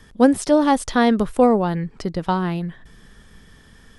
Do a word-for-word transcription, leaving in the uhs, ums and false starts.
One still has time before one to divine.